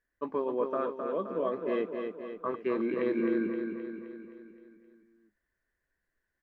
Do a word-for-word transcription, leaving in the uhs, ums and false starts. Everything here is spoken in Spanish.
no puedo votar por otro, aunque, aunque el, el,